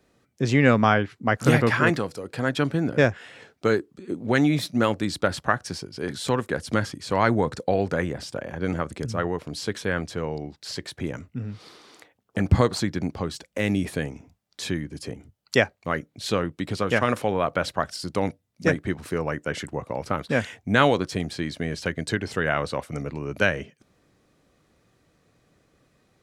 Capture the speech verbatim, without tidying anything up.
as you know, my my clinical yeah, kind group. of though. Can I jump in there? Yeah. But when you meld these best practices, it sort of gets messy. So I worked all day yesterday. I didn't have the kids. Mm-hmm. I worked from six a.m. till six p.m. Mm-hmm. and purposely didn't post anything to the team. Yeah. Right. So because I was yeah. trying to follow that best practice, don't yeah. make people feel like they should work at all times. Yeah. Now what the team sees me is taking two to three hours off in the middle of the day.